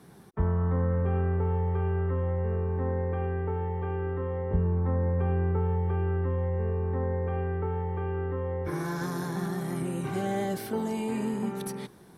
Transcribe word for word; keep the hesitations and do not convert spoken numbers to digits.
I have lived